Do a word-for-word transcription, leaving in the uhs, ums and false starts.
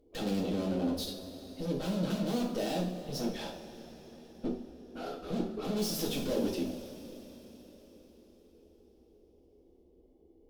coming in here unannounced. He's like, no, not, not Dad. He's like, who, who, who is this that you brought with you?